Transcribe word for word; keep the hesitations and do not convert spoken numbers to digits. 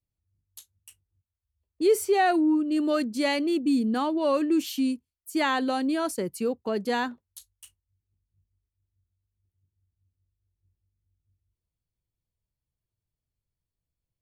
Isi-Ewu ni mo jẹ níbi ìnáwó Oluchi tí a lọ ní ọ̀sẹ̀ tí ó kọjá.